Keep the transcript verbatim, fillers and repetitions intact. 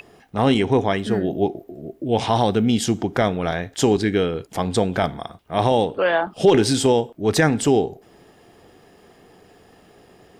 然后也会怀疑说我、嗯、我我我好好的秘书不干，我来做这个房仲干嘛？然后对啊，或者是说我这样做